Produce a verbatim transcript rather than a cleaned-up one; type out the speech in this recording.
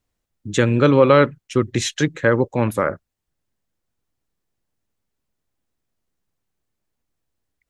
जंगल वाला जो डिस्ट्रिक्ट है वो कौन सा है?